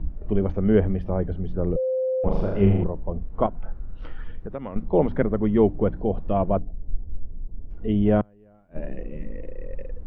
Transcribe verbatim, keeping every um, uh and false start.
tuli vasta myöhemmistä aikaisemmista tällöin Euroopan Cup. Ja tämä on nyt kolmas kerta, kun joukkueet kohtaavat. Ja, ja